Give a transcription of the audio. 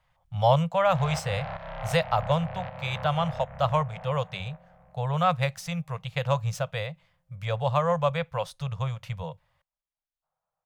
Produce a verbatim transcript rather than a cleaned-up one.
মন কৰা হৈছে যে আগন্তুক কেইটামান সপ্তাহৰ ভিতৰতেই ক'ৰোনা ভেকচিন প্ৰতিষেধক হিচাপে ব্যৱহাৰৰ বাবে প্ৰস্তুত হৈ উঠিব।